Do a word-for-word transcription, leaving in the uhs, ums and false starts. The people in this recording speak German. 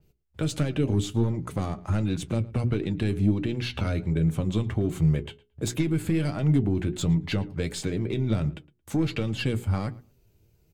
Das teilte Russwurm qua Handelsblatt Doppelinterview den Streikenden von Sonthofen mit. Es gebe faire Angebote zum Jobwechsel im Inland. Vorstandschef Haag: